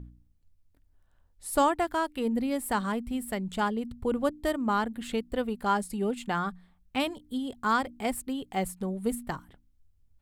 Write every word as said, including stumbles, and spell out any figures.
સો ટકા કેન્દ્રીય સહાયથી સંચાલિત પૂર્વોત્તર માર્ગ ક્ષેત્ર વિકાસ યોજના એનઈઆરએસડીએસનું વિસ્તાર.